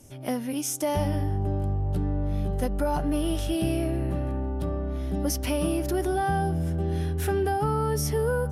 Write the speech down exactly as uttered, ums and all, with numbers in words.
Every step that brought me here was paved with love from those who